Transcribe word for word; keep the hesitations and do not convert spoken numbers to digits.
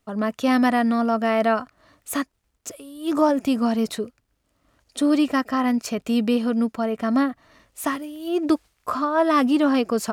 घरमा क्यामेरा नलगाएर साँच्चै गल्ती गरेछु। चोरीका कारण क्षति बेहोर्नु परेकामा साह्रै दुःख लागिरहेको छ।